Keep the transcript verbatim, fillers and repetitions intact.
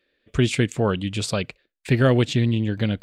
Pretty straightforward. You just like figure out which union you're going to